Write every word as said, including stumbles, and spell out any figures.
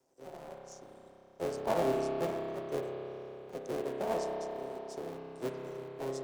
that there's always been a good, a good advisor to, to give me most